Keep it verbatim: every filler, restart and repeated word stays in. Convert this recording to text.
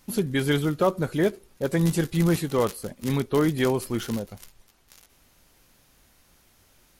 Тридцать безрезультатных лет — это нетерпимая ситуация, и мы то и дело слышим это.